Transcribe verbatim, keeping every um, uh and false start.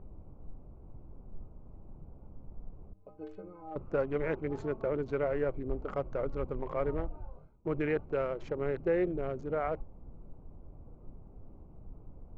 اجتمعت جمعية ميليشيا التعاون الزراعية في منطقة عزرة المقارمة مديرية الشماليتين زراعة